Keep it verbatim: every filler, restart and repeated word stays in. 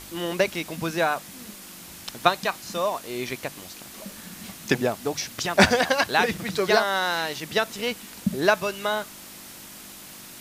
mon deck est composé à vingt cartes sorts et j'ai quatre monstres. C'est bien. Donc je suis bien. Là, j'ai bien, bien tiré la bonne main.